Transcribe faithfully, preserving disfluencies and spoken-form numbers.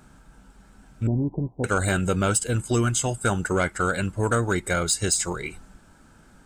Many consider him the most influential film director in Puerto Rico's history.